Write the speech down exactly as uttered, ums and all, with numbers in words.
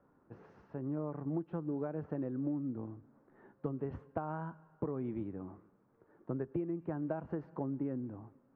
Señor, muchos lugares en el mundo donde está prohibido, donde tienen que andarse escondiendo,